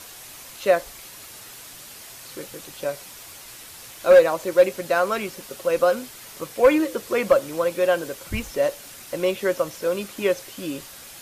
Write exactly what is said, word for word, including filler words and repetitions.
Check. Just wait for it to check. Alright, I'll say ready for download. You just hit the play button. Before you hit the play button, you want to go down to the preset and make sure it's on Sony P S P.